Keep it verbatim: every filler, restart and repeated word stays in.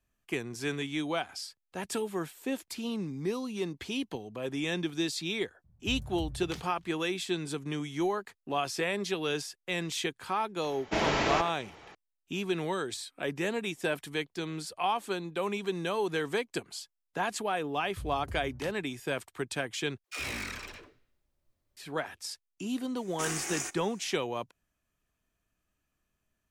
In the U S That's over fifteen million people by the end of this year, equal to the populations of New York, Los Angeles, and Chicago combined. Even worse, identity theft victims often don't even know they're victims. That's why LifeLock Identity Theft Protection threats, even the ones that don't show up